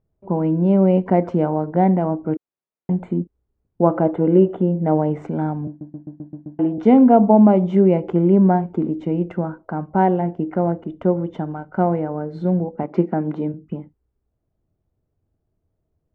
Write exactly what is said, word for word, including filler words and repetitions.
kwa wenyewe kati ya Waganda wa Protestanti, Wakatoliki na Waislamu. Alijenga boma juu ya kilima kilichoitwa Kampala, kikawa kitovu cha makao ya wazungu katika mji mpya.